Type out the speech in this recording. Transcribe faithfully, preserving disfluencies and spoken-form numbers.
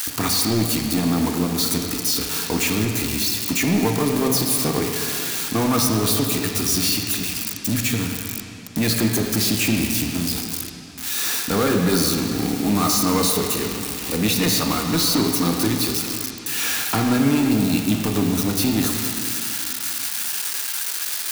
в прослойке, где она могла бы скопиться. А у человека есть. Почему? Вопрос двадцать второй. Но у нас на Востоке это засекли. Не вчера. Несколько тысячелетий назад. Давай без у нас на Востоке. Объясняй сама, без ссылок на авторитет. О намерении и подобных материях